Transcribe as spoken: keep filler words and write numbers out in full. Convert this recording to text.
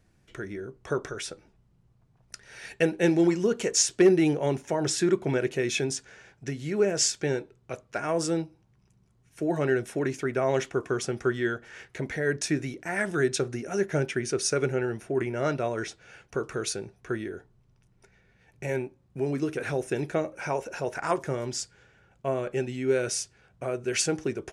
per year per person. And, and when we look at spending on pharmaceutical medications, the U S spent one thousand four hundred forty-three dollars per person per year compared to the average of the other countries of seven hundred forty-nine dollars per person per year. And when we look at health income, health, health outcomes uh, in the U S, uh, they're simply the